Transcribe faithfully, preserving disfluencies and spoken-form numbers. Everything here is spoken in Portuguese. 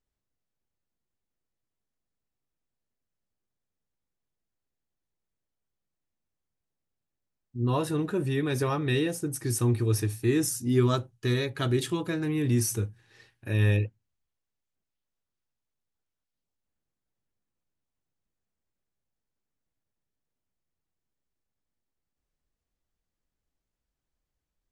Nossa, eu nunca vi, mas eu amei essa descrição que você fez e eu até acabei de colocar ele na minha lista. É,